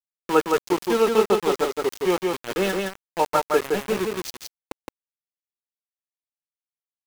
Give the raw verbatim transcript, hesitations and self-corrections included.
l'execució de totes les actuacions inherents al manteniment del sistema